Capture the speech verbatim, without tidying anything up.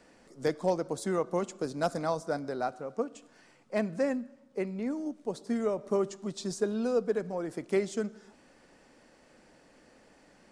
They call the posterior approach, but it's nothing else than the lateral approach. And then a new posterior approach, which is a little bit of modification.